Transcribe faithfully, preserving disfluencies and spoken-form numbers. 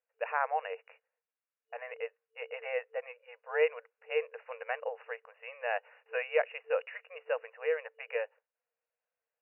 the harmonic, and then it, it, it is, then it, your brain would paint the fundamental frequency in there, so you're actually sort of tricking yourself into hearing a bigger